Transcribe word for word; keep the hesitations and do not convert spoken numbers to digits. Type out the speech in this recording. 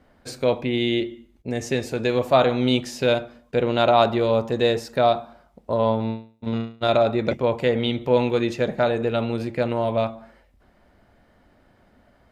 scopi, nel senso devo fare un mix per una radio tedesca o una radio tipo che mi impongo di cercare della musica nuova